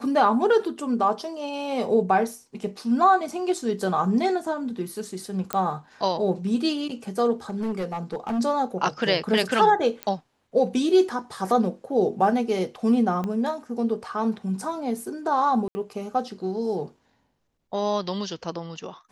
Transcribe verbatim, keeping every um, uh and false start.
근데 아무래도 좀 나중에 어, 말 이렇게 분란이 생길 수도 있잖아. 안 내는 사람들도 있을 수 있으니까 어. 어, 미리 계좌로 받는 게 난 또 안전할 것 아, 같아. 그래, 그래, 그래서 그럼, 차라리 어, 어, 미리 다 받아놓고 만약에 돈이 남으면 그건 또 다음 동창회에 쓴다. 뭐 이렇게 해가지고 어, 너무 좋다, 너무 좋아.